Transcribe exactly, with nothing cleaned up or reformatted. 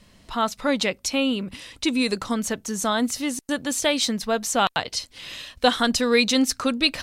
Past project team. To view the concept designs, visit the station's website. The Hunter Regents could become